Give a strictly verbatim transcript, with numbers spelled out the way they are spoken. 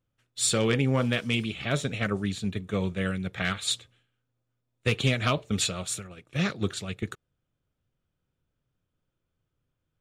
So anyone that maybe hasn't had a reason to go there in the past, they can't help themselves. They're like, that looks like a